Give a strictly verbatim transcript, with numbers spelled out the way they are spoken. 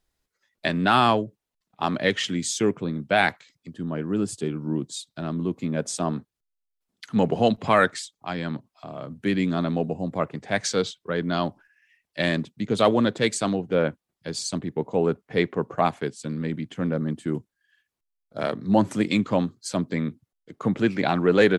And now I'm actually circling back into my real estate roots, and I'm looking at some mobile home parks. I am uh, bidding on a mobile home park in Texas right now. And because I want to take some of the, as some people call it, paper profits and maybe turn them into uh, monthly income, something completely unrelated